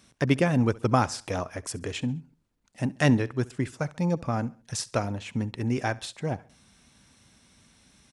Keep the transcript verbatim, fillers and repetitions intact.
I began with the Moscow exhibition and ended with reflecting upon astonishment in the abstract.